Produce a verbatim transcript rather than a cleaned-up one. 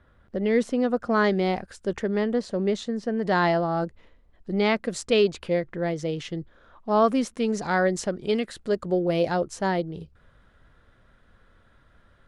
The nursing of a climax, the tremendous omissions in the dialogue, the knack of stage characterization, all these things are in some inexplicable way outside me.